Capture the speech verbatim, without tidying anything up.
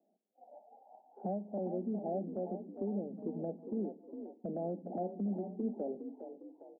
has already had that experience with Messi, and now it's happening with people.